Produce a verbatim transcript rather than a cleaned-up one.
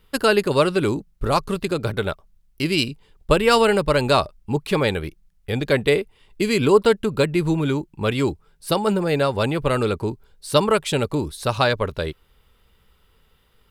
దీర్ఘకాలిక వరదలు ప్రాకృతిక ఘటన, ఇవి పర్యావరణ పరంగా ముఖ్యమైనవి ఎందుకంటే ఇవి లోతట్టు గడ్డి భూములు మరియు సంబంధమైన వన్యప్రాణులకు సంరక్షణకు సహాయపడతాయి.